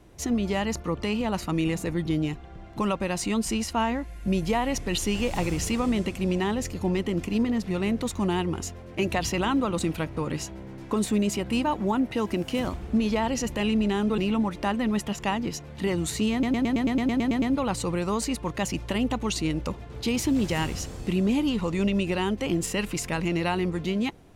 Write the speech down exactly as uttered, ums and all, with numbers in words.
Millares protege a las familias de Virginia. Con la operación Ceasefire, Millares persigue agresivamente criminales que cometen crímenes violentos con armas, encarcelando a los infractores. Con su iniciativa One Pill Can Kill, Millares está eliminando el hilo mortal de nuestras calles, reduciendo la sobredosis por casi treinta por ciento. Jason Millares, primer hijo de un inmigrante en ser fiscal general en Virginia,